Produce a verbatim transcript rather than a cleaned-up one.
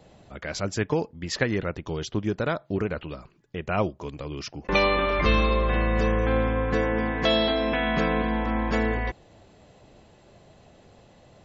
Baka azaltzeko Bizkaia Irratiko estudiotara urreratu da, eta hau kontatu duzku.